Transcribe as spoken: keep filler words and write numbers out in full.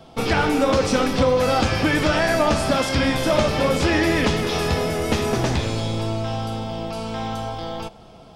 Candoci ancora, vivremo, sta scritto così.